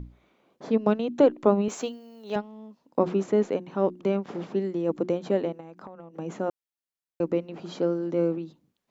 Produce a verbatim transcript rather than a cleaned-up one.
he monitored promising young officers and helped them fulfil their potential and I count on myself a beneficiary